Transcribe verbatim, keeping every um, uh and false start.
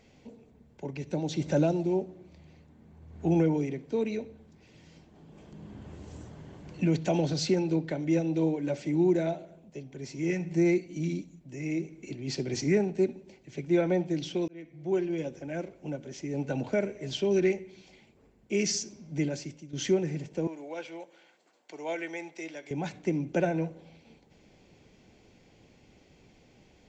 porque estamos instalando un nuevo directorio. Lo estamos haciendo cambiando la figura del presidente y del vicepresidente. Efectivamente, el SODRE vuelve a tener una presidenta mujer. El SODRE es de las instituciones del Estado uruguayo probablemente la que más temprano